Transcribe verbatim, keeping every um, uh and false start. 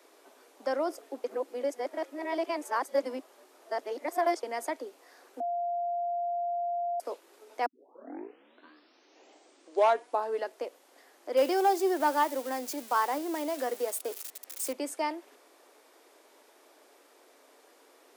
दररोज साथ देवी येण्यासाठी वाट पाहावी लागते. रेडिओलॉजी विभागात रुग्णांची बाराही महिने गर्दी असते. CT scan